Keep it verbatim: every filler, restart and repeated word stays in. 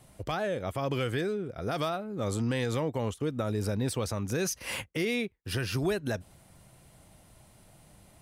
Mon père, à Fabreville, à Laval, dans une maison construite dans les années soixante-dix, et je jouais de la